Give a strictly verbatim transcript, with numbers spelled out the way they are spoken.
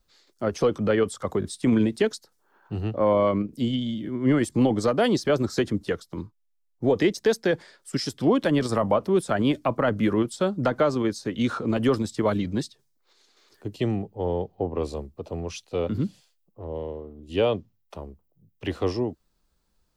человеку дается какой-то стимульный текст, uh-huh. и у него есть много заданий, связанных с этим текстом. Вот, и эти тесты существуют, они разрабатываются, они апробируются, доказывается их надежность и валидность. Каким о, образом? Потому что uh-huh. э, я там прихожу